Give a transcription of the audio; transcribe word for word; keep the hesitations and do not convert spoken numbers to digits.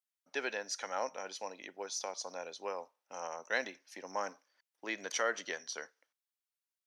dividends come out. I just want to get your boys' thoughts on that as well. Uh, Grandy, if you don't mind, leading the charge again, sir.